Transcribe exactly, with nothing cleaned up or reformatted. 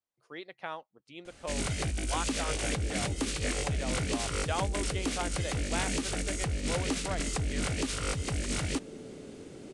create an account, redeem the code, LOCKEDON N H L, twenty dollars off. Download Game Time today. Last minute ticket, lowest price.